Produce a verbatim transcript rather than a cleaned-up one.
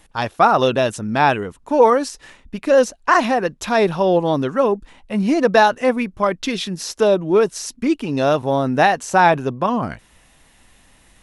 I followed as a matter of course, because I had a tight hold on the rope and hit about every partition stud worth speaking of on that side of the barn.